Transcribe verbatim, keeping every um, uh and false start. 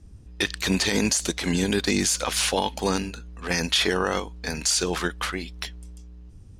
It contains the communities of Falkland, Ranchero, and Silver Creek.